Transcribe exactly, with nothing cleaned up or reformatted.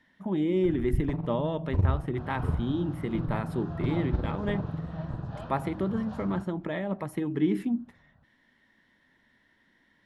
com ele, ver se ele topa e tal, se ele tá afim, se ele tá solteiro e tal, né? Passei todas as informações pra ela, passei o briefing.